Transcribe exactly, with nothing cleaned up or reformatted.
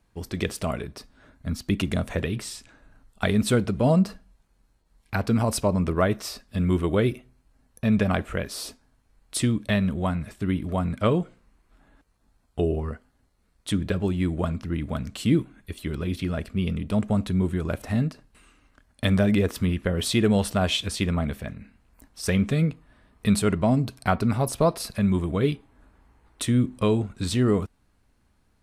to get started. And speaking of headaches, I insert the bond, atom hotspot on the right and move away, and then I press two N one three one zero or two W one three one Q if you're lazy like me and you don't want to move your left hand. And that gets me paracetamol slash acetaminophen. Same thing, insert a bond, atom hotspot and move away, two O zero